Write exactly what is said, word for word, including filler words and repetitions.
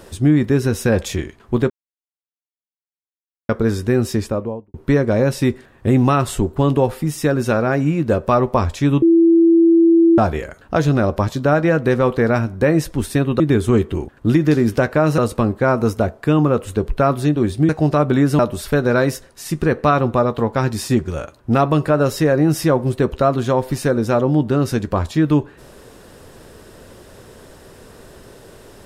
dois mil e dezessete. O deputado a presidência estadual do P H S em março, quando oficializará a ida para o partido partidária. A janela partidária deve alterar dez por cento da dois mil e dezoito. Líderes da Casa das Bancadas da Câmara dos Deputados em dois mil contabilizam deputados federais se preparam para trocar de sigla. Na bancada cearense, alguns deputados já oficializaram mudança de partido